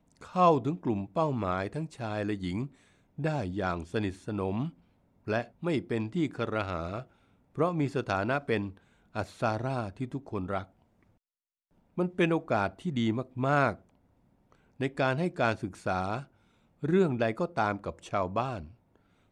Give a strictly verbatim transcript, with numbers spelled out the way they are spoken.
เข้าถึงกลุ่มเป้าหมายทั้งชายและหญิงได้อย่างสนิทสนมและไม่เป็นที่ครหาเพราะมีสถานะเป็นอัปสาราที่ทุกคนรักมันเป็นโอกาสที่ดีมากๆในการให้การศึกษาเรื่องใดก็ตามกับชาวบ้าน